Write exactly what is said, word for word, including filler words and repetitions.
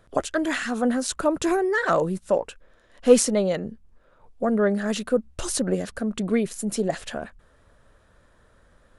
What under heaven has come to her now, he thought, hastening in, wondering how she could possibly have come to grief since he left her.